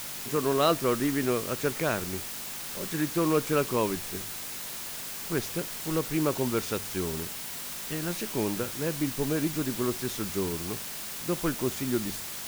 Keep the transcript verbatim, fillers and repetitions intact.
un giorno o l'altro arrivino a cercarmi. Oggi ritorno a Cerakovice. Questa fu la prima conversazione e la seconda l'ebbi il pomeriggio di quello stesso giorno, dopo il consiglio di